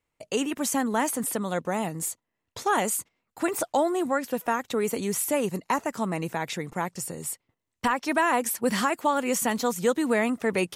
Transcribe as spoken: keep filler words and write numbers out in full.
eighty percent less than similar brands. Plus, Quince only works with factories that use safe and ethical manufacturing practices. Pack your bags with high-quality essentials you'll be wearing for vacation.